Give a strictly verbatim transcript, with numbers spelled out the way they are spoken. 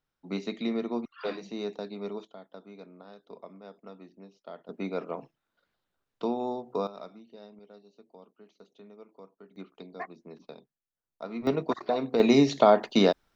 Basically मेरे को पहले से ये था कि मेरे को स्टार्टअप ही करना है, तो अब मैं अपना बिजनेस स्टार्टअप ही कर रहा हूँ। तो ब- अभी क्या है, मेरा जैसे कॉर्पोरेट सस्टेनेबल कॉर्पोरेट गिफ्टिंग का बिजनेस है। अभी मैंने कुछ टाइम पहले ही स्टार्ट किया